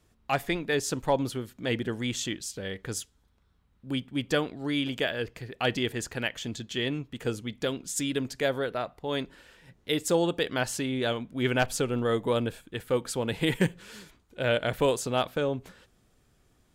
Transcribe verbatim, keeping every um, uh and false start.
I think there's some problems with maybe the reshoots there, because we we don't really get an idea of his connection to Jin, because we don't see them together at that point. It's all a bit messy. Um, we have an episode on Rogue One if, if folks want to hear uh, our thoughts on that film.